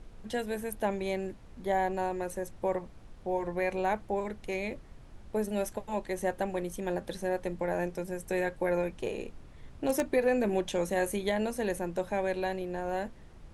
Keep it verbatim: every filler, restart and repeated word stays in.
Muchas veces también ya nada más es por, por verla porque pues no es como que sea tan buenísima la tercera temporada, entonces estoy de acuerdo en que no se pierden de mucho, o sea, si ya no se les antoja verla ni nada,